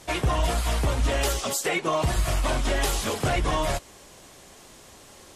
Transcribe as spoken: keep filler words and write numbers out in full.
I'm stable, oh yeah, no label.